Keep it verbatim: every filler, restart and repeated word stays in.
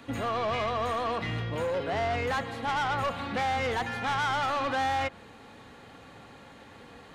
Oh bella ciao, bella ciao, bella